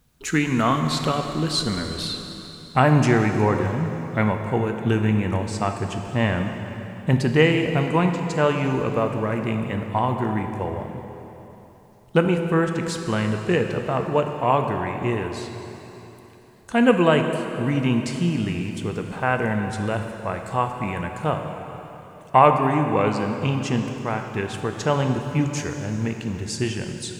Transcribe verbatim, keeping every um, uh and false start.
Tree Nonstop listeners, I'm Jerry Gordon. I'm a poet living in Osaka, Japan, and today I'm going to tell you about writing an augury poem. Let me first explain a bit about what augury is. Kind of like reading tea leaves or the patterns left by coffee in a cup. Augury was an ancient practice for telling the future and making decisions.